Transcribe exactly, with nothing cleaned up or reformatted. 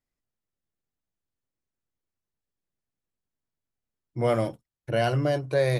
Bueno, realmente